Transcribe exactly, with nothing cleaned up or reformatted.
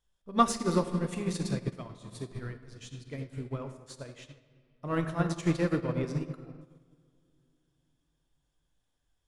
But musculars often refuse to take advantage of superior positions gained through wealth or station, and are inclined to treat everybody as an equal.